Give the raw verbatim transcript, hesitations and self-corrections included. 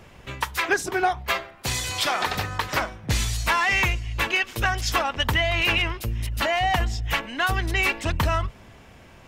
Listen me now. I give thanks for the day. There's no need to come.